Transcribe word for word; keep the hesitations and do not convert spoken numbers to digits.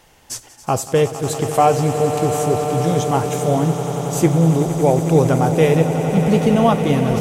Aspectos que fazem com que o furto de um smartphone, segundo o autor da matéria, implique não apenas